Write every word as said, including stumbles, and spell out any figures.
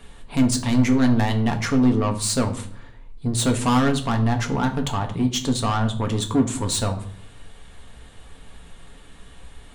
Hence angel and man naturally love self, insofar as by natural appetite each desires what is good for self.